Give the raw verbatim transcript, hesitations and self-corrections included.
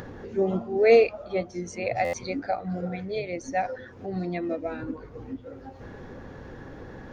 Lungu we yagize ati “Reka umumenyereza w'umunyamabanga.